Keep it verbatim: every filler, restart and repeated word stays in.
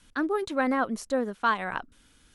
I'm going to run out and stir the fire up.